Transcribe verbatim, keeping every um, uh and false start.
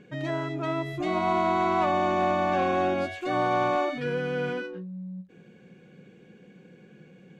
Can the floods drown it?